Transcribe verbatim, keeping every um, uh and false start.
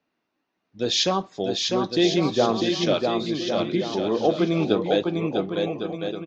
The shop folks were taking down the shutters, and people were opening their bed.